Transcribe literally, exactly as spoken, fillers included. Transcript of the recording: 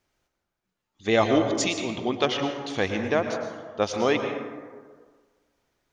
Wer hochzieht und runterschluckt, verhindert, dass neue